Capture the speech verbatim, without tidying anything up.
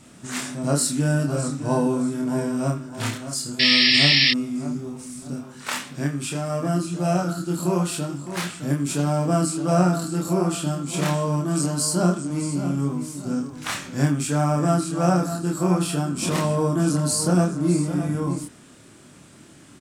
دست در پای من سرم میفته. امشب از بخت خوشم، امشب از بخت خوشم شانه از سر میفته. امشب از بخت خوشم شانه از سر میفته.